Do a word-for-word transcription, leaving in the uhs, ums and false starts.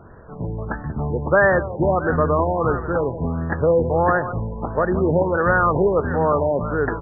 The bad grabbed me by the arm and said, "Hey, boy, what are you hanging around here for last Thursday?"